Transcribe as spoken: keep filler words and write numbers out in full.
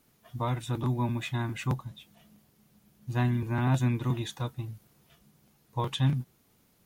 "Bardzo długo musiałem szukać, zanim znalazłem drugi stopień, po czym..."